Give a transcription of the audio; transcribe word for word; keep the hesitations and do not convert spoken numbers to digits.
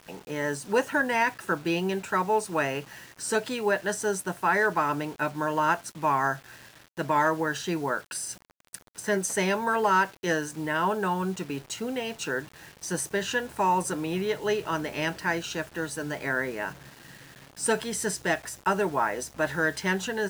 is, with her knack for being in trouble's way, Sookie witnesses the firebombing of Merlotte's bar, the bar where she works. Since Sam Merlotte is now known to be two-natured, suspicion falls immediately on the anti-shifters in the area. Sookie suspects otherwise, but her attention is